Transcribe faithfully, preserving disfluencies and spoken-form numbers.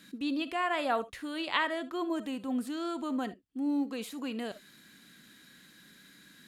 बिनि गारायाव थै आरो गोमोदै दंजोबोमोन, मुगै सुगैनो।